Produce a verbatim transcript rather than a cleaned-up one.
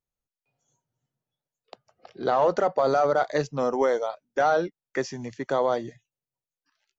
La otra palabra es noruega "dal", que significa valle.